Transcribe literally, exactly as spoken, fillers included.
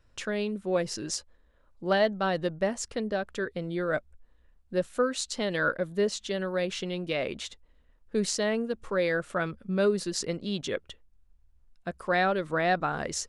trained voices, led by the best conductor in Europe, the first tenor of this generation engaged, who sang the prayer from Moses in Egypt. A crowd of rabbis,